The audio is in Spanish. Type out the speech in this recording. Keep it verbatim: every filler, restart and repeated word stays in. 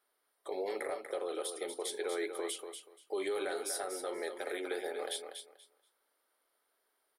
Como un raptor de los tiempos heroicos, huyó lanzándome terribles denuestos.